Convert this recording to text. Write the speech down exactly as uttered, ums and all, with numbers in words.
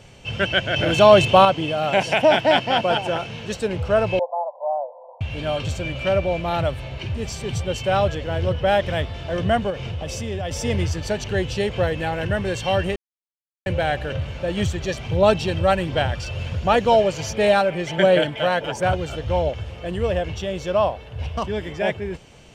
It was always Bobby to us. But uh, just an incredible amount of pride. You know, just an incredible amount of, it's it's nostalgic. And I look back and I, I remember, I see I see him, he's in such great shape right now. And I remember this hard-hitting linebacker that used to just bludgeon running backs. My goal was to stay out of his way in practice. That was the goal. And you really haven't changed at all. You look exactly the same.